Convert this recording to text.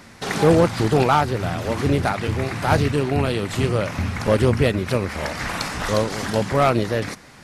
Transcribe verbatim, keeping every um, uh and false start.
等我主动拉起来，我跟你打对攻，打起对攻来有机会，我就变你正手，我我不让你再